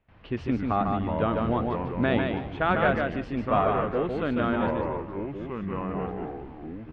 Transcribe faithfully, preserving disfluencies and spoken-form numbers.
Kissing partner you don't want. Mate, Chagas kissing partner, also known as